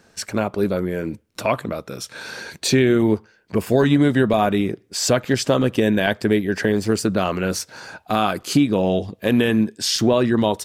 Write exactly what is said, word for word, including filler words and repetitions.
I cannot believe I'm even talking about this. To, before you move your body, suck your stomach in to activate your transverse abdominis, uh, Kegel, and then swell your multi